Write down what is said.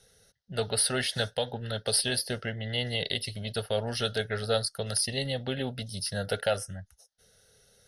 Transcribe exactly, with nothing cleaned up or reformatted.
Долгосрочные пагубные последствия применения этих видов оружия для гражданского населения были убедительно доказаны.